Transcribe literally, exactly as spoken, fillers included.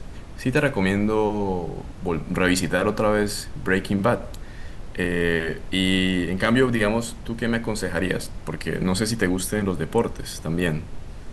Sí te recomiendo vol- revisitar otra vez Breaking Bad. Eh, y en cambio, digamos, ¿tú qué me aconsejarías? Porque no sé si te gusten los deportes también.